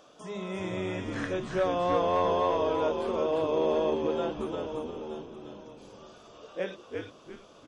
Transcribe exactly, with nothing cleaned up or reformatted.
زید خجالت آب نکن